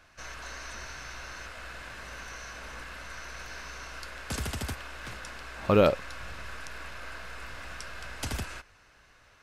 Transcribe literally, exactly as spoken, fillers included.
Hold up.